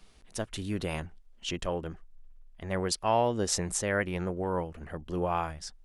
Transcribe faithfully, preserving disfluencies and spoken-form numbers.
"It's up to you, Dan," she told him, and there was all the sincerity in the world in her blue eyes.